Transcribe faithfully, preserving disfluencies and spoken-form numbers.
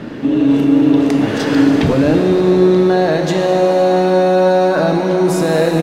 ولما جاء